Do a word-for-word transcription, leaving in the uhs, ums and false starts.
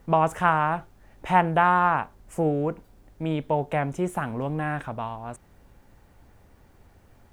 บอสคะแพนด้าฟู้ดมีโปรแกรมที่สั่งล่วงหน้าค่ะบอส